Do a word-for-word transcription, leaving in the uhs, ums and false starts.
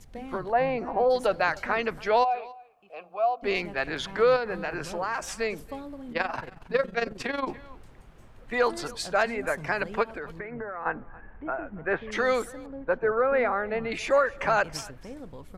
for laying hold of that kind of joy and well-being that is good and that is lasting. Yeah, there have been two fields of study that kind of put their finger on uh, this truth, that there really aren't any shortcuts